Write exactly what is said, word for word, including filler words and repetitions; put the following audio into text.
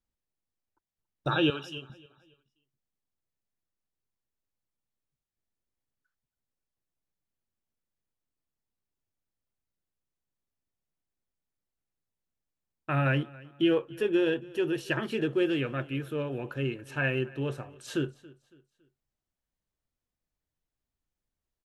打游戏。啊，有这个就是详细的规则有吗？比如说我可以猜多少次？